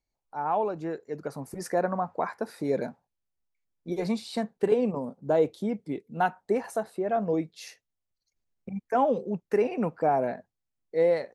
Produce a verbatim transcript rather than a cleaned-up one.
a aula de educação física era numa quarta-feira. E a gente tinha treino da equipe na terça-feira à noite. Então, o treino, cara, é,